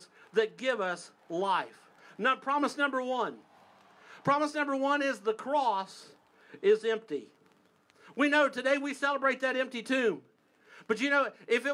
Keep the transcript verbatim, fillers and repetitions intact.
that give us life. Now, promise number one. Promise number one is the cross is empty. We know today we celebrate that empty tomb. But you know, if it